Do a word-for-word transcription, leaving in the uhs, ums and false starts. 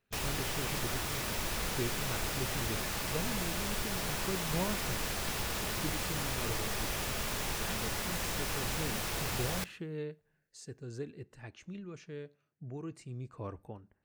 من داشته باشه بهتون مطلوب میده، ولی مهمه که این افراد باشه که بتونن ما رو باشه. اگر این سه تا زل باشه، سه تا زل تکمیل باشه، برو تیمی کار کن.